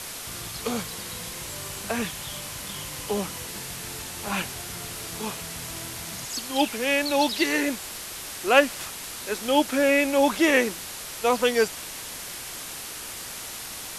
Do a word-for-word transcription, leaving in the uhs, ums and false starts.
No pain, no gain. Life is no pain, no gain. Nothing is